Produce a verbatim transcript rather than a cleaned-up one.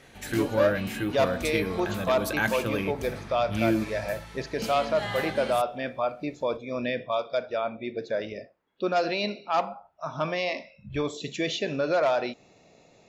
True Horror and True Horror two, and that it was actually you. इसके साथ साथ बड़ी तादाद में भारतीय फौजियों ने भागकर जान भी बचाई है। तो नाज़रीन, अब हमें जो सिचुएशन नज़र आ रही